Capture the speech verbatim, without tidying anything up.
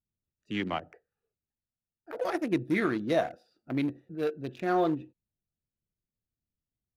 to you, Mike? Well, I think in theory, yes. I mean, the the challenge